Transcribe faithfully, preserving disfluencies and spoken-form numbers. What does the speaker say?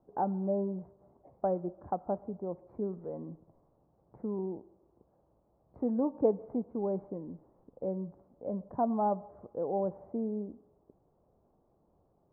amazed by the capacity of children to to look at situations and and come up or see